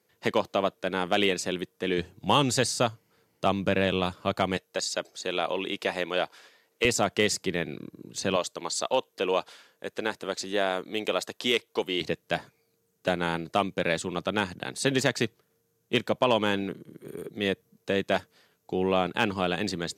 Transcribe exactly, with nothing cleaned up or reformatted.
He kohtaavat tänään välienselvittely Mansessa, Tampereella, Hakamettässä. Siellä oli Ikäheimo ja Esa Keskinen selostamassa ottelua, että nähtäväksi jää minkälaista kiekkoviihdettä tänään Tampereen suunnalta nähdään. Sen lisäksi Ilkka Palomäen mietteitä kuullaan N H L ensimmäisestä